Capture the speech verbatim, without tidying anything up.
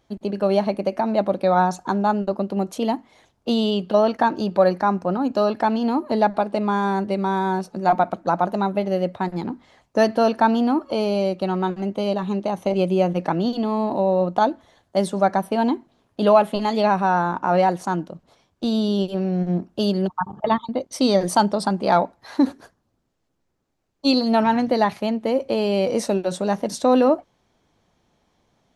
el típico viaje que te cambia porque vas andando con tu mochila y todo el cam- y por el campo, ¿no? Y todo el camino es la parte más de más la, pa- la parte más verde de España, ¿no? Entonces todo el camino eh, que normalmente la gente hace diez días de camino o tal en sus vacaciones y luego al final llegas a, a ver al santo. Y, mm, y normalmente la gente, sí, el santo Santiago. Y normalmente la gente eh, eso lo suele hacer solo.